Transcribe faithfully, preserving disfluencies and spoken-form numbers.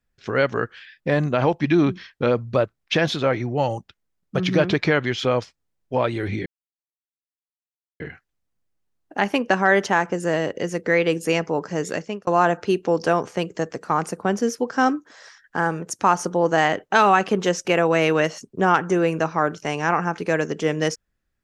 forever. And I hope you do, uh, but chances are you won't. But mm-hmm. you got to take care of yourself while you're here. I think the heart attack is a is a great example, because I think a lot of people don't think that the consequences will come. Um, it's possible that, oh, I can just get away with not doing the hard thing. I don't have to go to the gym this